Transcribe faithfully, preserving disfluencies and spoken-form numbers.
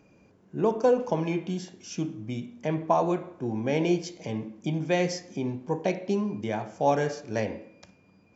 Local communities should be empowered to manage and invest in protecting their forest land.